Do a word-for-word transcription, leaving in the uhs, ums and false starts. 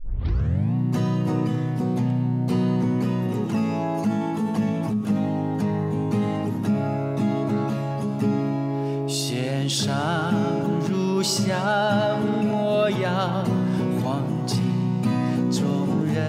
弦上如像模样，黄金中人。